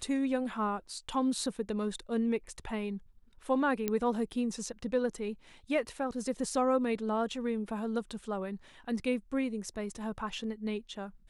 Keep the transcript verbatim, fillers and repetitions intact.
two young hearts, Tom suffered the most unmixed pain. For Maggie, with all her keen susceptibility, yet felt as if the sorrow made larger room for her love to flow in, and gave breathing space to her passionate nature.